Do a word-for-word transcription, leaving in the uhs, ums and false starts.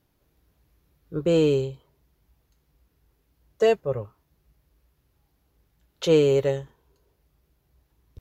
B, tepro, cere.